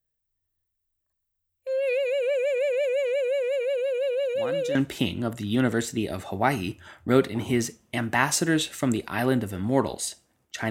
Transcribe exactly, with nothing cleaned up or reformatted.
Won Junping of the University of Hawaii wrote in his Ambassadors from the Island of Immortals, China